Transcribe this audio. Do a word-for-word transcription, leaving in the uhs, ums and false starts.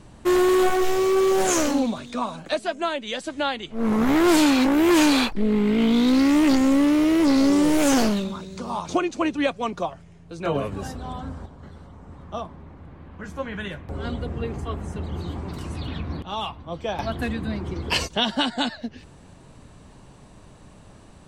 Oh my god. S F ninety, S F ninety. Oh my god. twenty twenty-three F one car. There's no way. This. Oh. We're just filming a video. I'm the police officer. Oh, okay. What are you doing here?